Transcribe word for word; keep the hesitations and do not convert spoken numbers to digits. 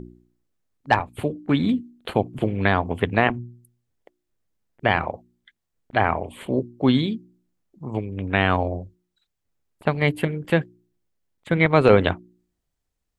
Đảo Phú Quý thuộc vùng nào của Việt Nam? Đảo Đảo Phú Quý vùng nào? Sao nghe chưa chưa chưa nghe bao giờ nhỉ?